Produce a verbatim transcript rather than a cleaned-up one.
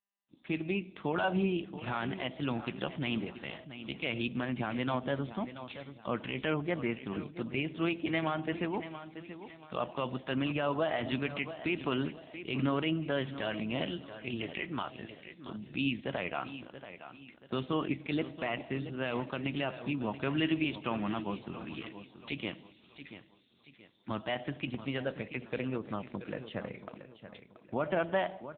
फिर भी थोड़ा भी ध्यान ऐसे लोगों की तरफ नहीं देते हैं। ठीक है, हित माने ध्यान देना होता है दोस्तों। और ट्रेटर हो गया देशद्रोही। तो देशद्रोही किन्हें मानते थे वो? तो आपको अब उत्तर मिल गया होगा, educated people ignoring the Stirling and illiterate masses. तो B is the right answer. दोस्तों इसके लिए पैसेज वो करने के लिए आपकी वोकेबुलरी भी स्ट्रॉन्ग होना बहुत जरूरी है। ठीक है, ठीक है, और पैसेज की जितनी ज्यादा प्रैक्टिस करेंगे उतना आपको अच्छा रहेगा। What are the